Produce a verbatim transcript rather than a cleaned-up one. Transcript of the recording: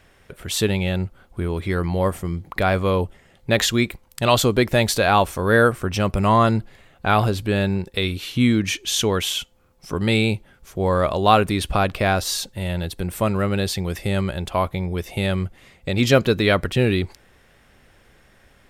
for sitting in. We will hear more from Guyvo next week. And also a big thanks to Al Ferrer for jumping on. Al has been a huge source for me for a lot of these podcasts, and it's been fun reminiscing with him and talking with him. And he jumped at the opportunity